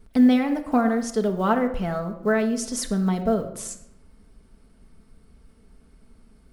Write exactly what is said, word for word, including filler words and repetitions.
And there in the corner stood a water pail where I used to swim my boats.